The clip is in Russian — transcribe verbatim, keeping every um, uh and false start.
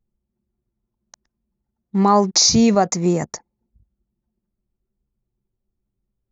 молчи в ответ